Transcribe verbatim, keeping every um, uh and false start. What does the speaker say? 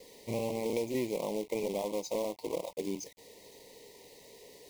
لذيذة أو ممكن نلعبها سوا تبقى لذيذة.